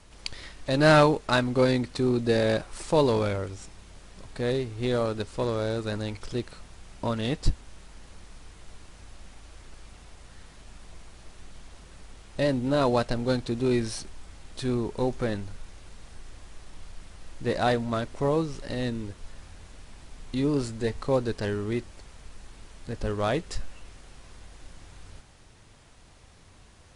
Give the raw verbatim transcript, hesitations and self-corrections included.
And now I'm going to the followers. Okay, here are the followers, and then click on it, and now what I'm going to do is to open the iMacros and use the code that I read that I write